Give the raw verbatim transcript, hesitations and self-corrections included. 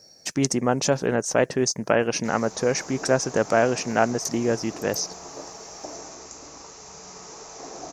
Spielt die Mannschaft in der zweithöchsten bayerischen Amateurspielklasse der Bayerischen Landesliga Südwest.